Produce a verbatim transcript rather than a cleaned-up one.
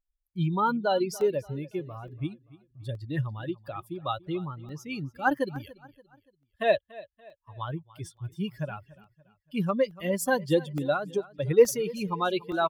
ईमानदारी से रखने के बाद भी जज ने हमारी काफी बातें मानने से इनकार कर दिया। खैर, हमारी किस्मत ही खराब है कि हमें ऐसा जज मिला जो पहले से ही हमारे खिलाफ